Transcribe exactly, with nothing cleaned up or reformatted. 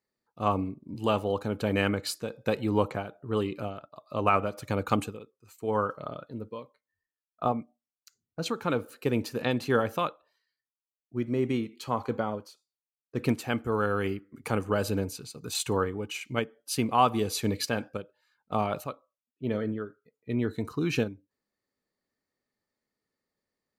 um, level kind of dynamics that that you look at really uh, allow that to kind of come to the, the fore uh, in the book. Um, as we're kind of getting to the end here, I thought we'd maybe talk about the contemporary kind of resonances of this story, which might seem obvious to an extent, but uh, I thought, you know, in your in your conclusion,